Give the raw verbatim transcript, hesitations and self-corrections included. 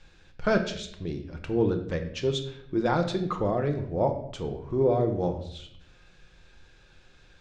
purchased me at all adventures without inquiring what or who I was.